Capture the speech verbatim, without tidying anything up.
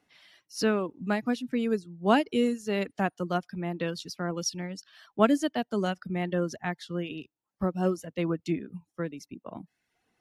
So my question for you is, what is it that the Love Commandos, just for our listeners, what is it that the Love Commandos actually propose that they would do for these people?